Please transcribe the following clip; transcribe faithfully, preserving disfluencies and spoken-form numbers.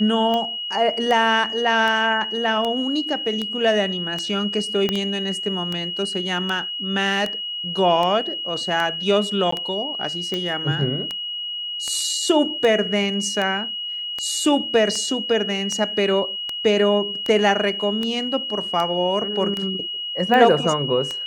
No, eh, la, la, la única película de animación que estoy viendo en este momento se llama Mad God, o sea, Dios loco, así se llama. Ujú. Súper densa, súper, súper densa, pero, pero te la recomiendo, por favor, porque Mm, es la de lo los que hongos.